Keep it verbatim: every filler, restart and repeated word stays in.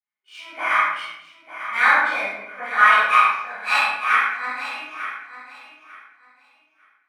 是的，是的。Mountain provide excellent accompaniment.